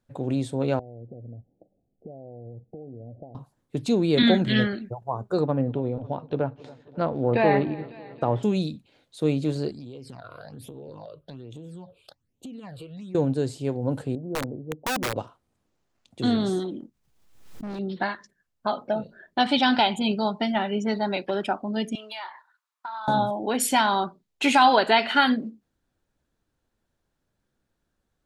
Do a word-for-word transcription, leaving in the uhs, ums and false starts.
鼓励说要叫什么？叫多元化，就就业公平的多元化，嗯嗯、各个方面的多元化，对吧？那我作为一个少数裔，所以就是也想说，对不对？就是说，尽量去利用这些我们可以利用的一些规模吧。就是、嗯，明白。好的，那非常感谢你跟我分享这些在美国的找工作经验。呃，嗯、我想至少我在看。